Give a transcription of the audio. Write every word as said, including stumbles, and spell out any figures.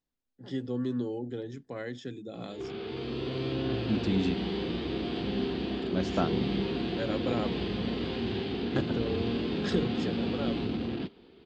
que dominou grande parte ali da Ásia. Entendi. Mas tá. O bicho era brabo. Então, o bicho era brabo.